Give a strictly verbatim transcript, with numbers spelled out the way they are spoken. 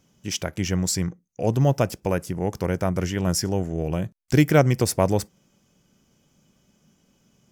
tiež taký, že musím odmotať pletivo, ktoré tam drží len silou vôle. Trikrát mi to spadlo.